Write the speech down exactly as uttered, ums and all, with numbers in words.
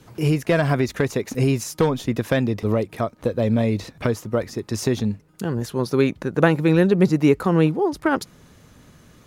He's going to have his critics. He's staunchly defended the rate cut that they made post the Brexit decision. And this was the week that the Bank of England admitted the economy was perhaps